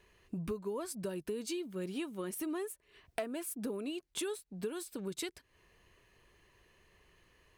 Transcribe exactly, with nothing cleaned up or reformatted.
بہٕ گوس دۄتأجی ؤریہ وٲنٛسہ منٛز ایم ایس دھونی چست درست وٕچھتھ